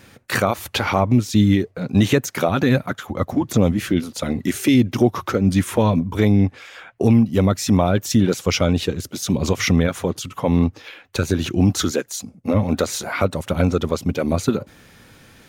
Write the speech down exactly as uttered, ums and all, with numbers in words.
Kraft haben Sie nicht jetzt gerade akut, sondern wie viel sozusagen Effet-Druck können Sie vorbringen, um Ihr Maximalziel, das wahrscheinlich ja ist, bis zum Asowschen Meer vorzukommen, tatsächlich umzusetzen? Und das hat auf der einen Seite was mit der Masse